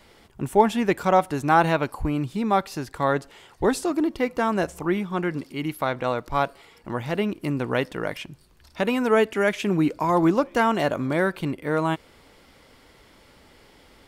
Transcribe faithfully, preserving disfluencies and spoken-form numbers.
Unfortunately, the cutoff does not have a queen. He mucks his cards. We're still going to take down that three hundred eighty-five dollar pot, and we're heading in the right direction. Heading in the right direction, we are. We look down at American Airlines.